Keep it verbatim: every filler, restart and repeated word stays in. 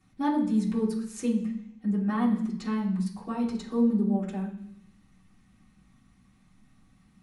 None of these boats could sink, and the man of the time was quite at home in the water.